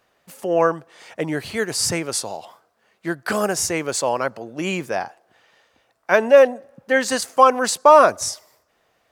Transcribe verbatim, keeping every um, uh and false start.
form, and you're here to save us all. You're going to save us all, and I believe that. And then there's this fun response.